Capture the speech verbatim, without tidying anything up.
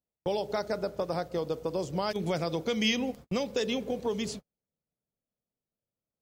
colocar que a deputada Raquel, o deputado Osmar e o governador Camilo não teriam compromisso